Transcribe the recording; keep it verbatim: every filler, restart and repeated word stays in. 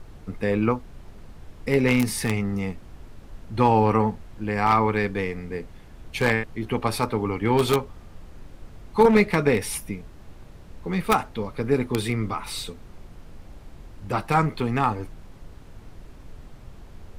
mantello e le insegne d'oro, le auree bende, cioè il tuo passato glorioso. Come cadesti? Come hai fatto a cadere così in basso, da tanto in alto?